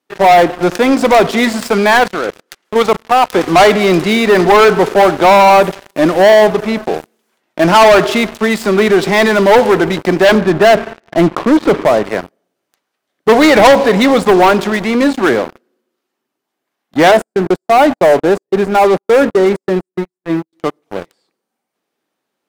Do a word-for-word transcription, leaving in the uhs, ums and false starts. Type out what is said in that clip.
replied, "The things about Jesus of Nazareth, who was a prophet, mighty in deed and word before God and all the people, and how our chief priests and leaders handed him over to be condemned to death and crucified him. But we had hoped that he was the one to redeem Israel. Yes, and besides all this, it is now the third day since these things took place."